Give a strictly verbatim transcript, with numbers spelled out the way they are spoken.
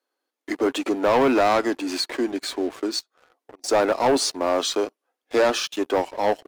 Über die genaue Lage dieses Königshofes und seine Ausmaße herrscht jedoch auch